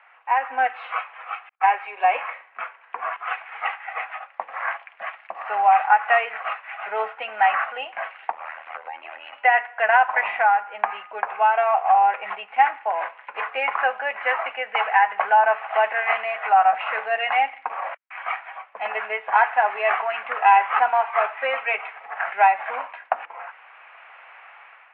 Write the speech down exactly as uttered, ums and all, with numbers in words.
as much as you like. So our atta is roasting nicely. So when you eat that Kada Prasad in the Gurdwara or in the temple, it tastes so good just because they've added a lot of butter in it, a lot of sugar in it. And in this atta, we are going to add some of our favorite dry fruit.